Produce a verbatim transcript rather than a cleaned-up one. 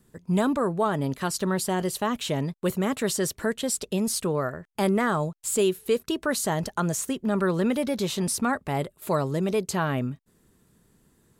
number one in customer satisfaction with mattresses purchased in-store. And now, save fifty percent on the Sleep Number Limited Edition Smart Bed for a limited time.